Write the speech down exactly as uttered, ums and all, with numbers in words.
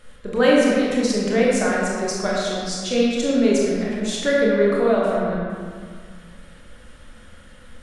The blazing interest in Drake's eyes at these questions changed to amazement at her stricken recoil from him.